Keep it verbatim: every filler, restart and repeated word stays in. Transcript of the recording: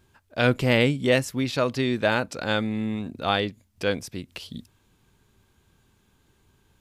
Okay, yes, we shall do that. Um, I don't speak